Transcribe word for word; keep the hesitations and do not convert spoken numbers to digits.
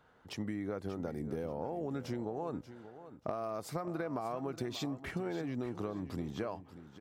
준비가 되는 날인데요. 오늘 주인공은 아, 사람들의 마음을 대신 표현해주는 그런 분이죠.